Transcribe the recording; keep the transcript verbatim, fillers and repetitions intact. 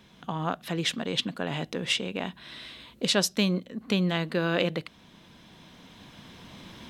a felismerésnek a lehetősége. És az tény, tényleg érdekes.